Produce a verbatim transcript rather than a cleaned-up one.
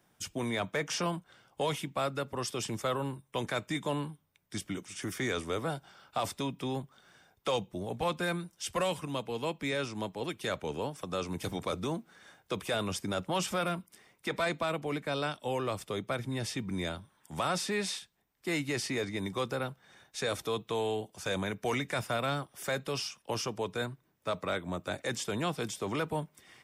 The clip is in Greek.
Σπούνει απ' έξω, όχι πάντα προς το συμφέρον των κατοίκων, της πλειοψηφίας βέβαια, αυτού του τόπου. Οπότε σπρώχνουμε από εδώ, πιέζουμε από εδώ και από εδώ, φαντάζομαι και από παντού, το πιάνω στην ατμόσφαιρα και πάει πάρα πολύ καλά όλο αυτό. Υπάρχει μια σύμπνοια βάσης και ηγεσίας γενικότερα σε αυτό το θέμα. Είναι πολύ καθαρά φέτος όσο ποτέ τα πράγματα. Έτσι το νιώθω, έτσι το βλέπω